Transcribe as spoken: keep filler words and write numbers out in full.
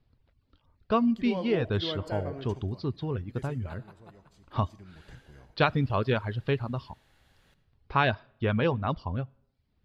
刚毕业的时候就独自租了一个单元，哈，家庭条件还是非常的好。她呀也没有男朋友，